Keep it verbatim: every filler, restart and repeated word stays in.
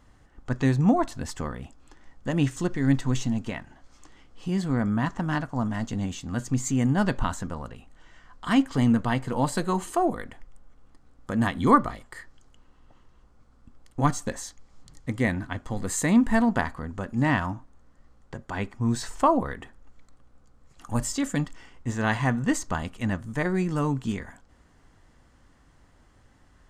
But there's more to the story. Let me flip your intuition again. Here's where a mathematical imagination lets me see another possibility. I claim the bike could also go forward, but not your bike. Watch this. Again, I pull the same pedal backward, but now the bike moves forward. What's different is that I have this bike in a very low gear.